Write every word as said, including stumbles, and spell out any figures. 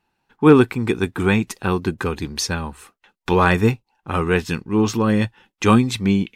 We're looking at the great elder god himself. Blythe, our resident rules lawyer, joins me